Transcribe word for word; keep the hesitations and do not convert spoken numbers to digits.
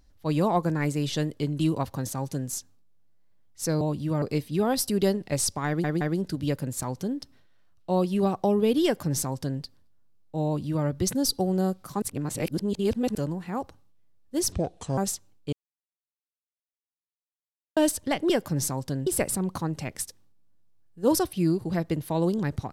for your organization in lieu of consultants. So you are, if you are a student aspiring to be a consultant, or you are already a consultant, or you are a business owner constantly need external help, this podcast is... First, let me be a consultant. Let me set some context. Those of you who have been following my podcast